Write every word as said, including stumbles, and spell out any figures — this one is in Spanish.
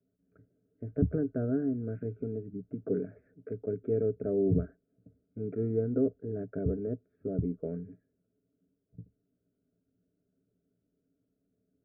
Está plantada en más regiones vitícolas que cualquier otra uva, incluyendo la Cabernet Sauvignon.